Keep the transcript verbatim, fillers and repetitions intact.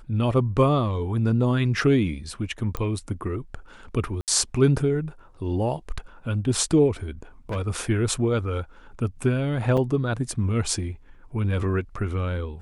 Not a bough in the nine trees which composed the group but was splintered, lopped, and distorted by the fierce weather that there held them at its mercy whenever it prevailed.